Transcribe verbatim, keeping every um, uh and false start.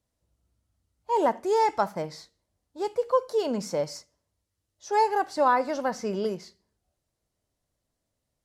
«Έλα, τι έπαθες? Γιατί κοκκίνησες? Σου έγραψε ο Άγιος Βασίλης?»